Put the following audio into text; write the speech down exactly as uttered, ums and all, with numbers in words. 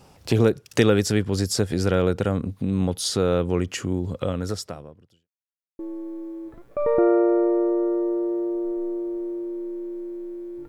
Těhle, ty levicové pozice v Izraeli teda moc voličů nezastává.